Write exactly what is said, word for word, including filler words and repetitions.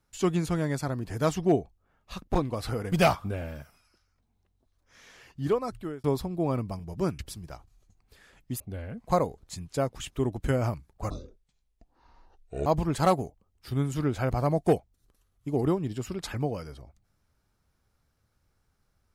수적인 성향의 사람이 대다수고 학번과 서열입니다. 네. 이런 학교에서 성공하는 방법은 쉽습니다. 네. 괄호 진짜 구십 도로 굽혀야 함. 괄호 화부를 잘하고 주는 술을 잘 받아먹고 이거 어려운 일이죠. 술을 잘 먹어야 돼서.